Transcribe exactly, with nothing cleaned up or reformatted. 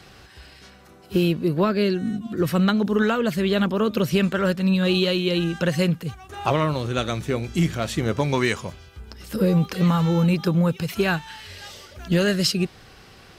Y igual que el, los fandangos por un lado y la sevillana por otro, siempre los he tenido ahí, ahí, ahí presentes. Háblanos de la canción Hija, si me pongo viejo. Esto es un tema muy bonito, muy especial. Yo desde chiquito